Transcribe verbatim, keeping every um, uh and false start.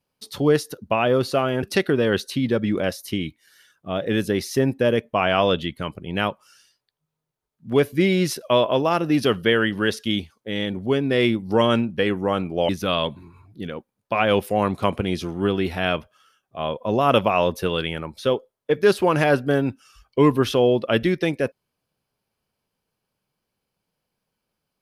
Twist Bioscience. The ticker there is T W S T. Uh, it is a synthetic biology company. Now, with these, uh, a lot of these are very risky, and when they run, they run long. These, uh, you know, biofarm companies really have uh, a lot of volatility in them. So if this one has been oversold, I do think that